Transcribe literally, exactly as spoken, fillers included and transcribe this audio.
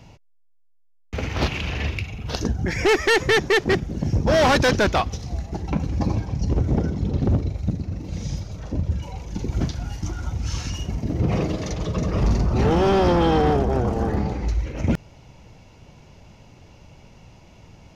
おお、入った入った入った。